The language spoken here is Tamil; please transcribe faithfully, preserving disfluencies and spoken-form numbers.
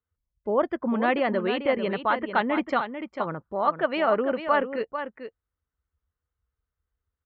போறதுக்கு முன்னாடி அந்த வெயிட்டர் என்ன பார்த்து கண்ணடிச்சான். அவனை பார்க்கவே அருவருப்பா இருக்கு.